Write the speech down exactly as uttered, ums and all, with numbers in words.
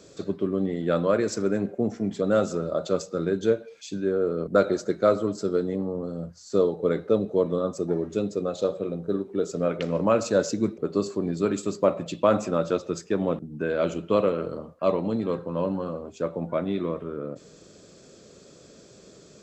începutul lunii ianuarie, să vedem cum funcționează această lege și, de, dacă este cazul, să venim să o corectăm cu ordonanță de urgență, în așa fel încât lucrurile să meargă normal și asigur pe toți furnizorii și toți participanții în această schemă de ajutor a românilor, până la urmă, și a companiilor